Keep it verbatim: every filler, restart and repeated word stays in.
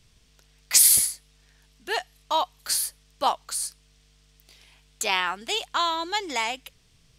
X, b ox, box. Down the arm and leg,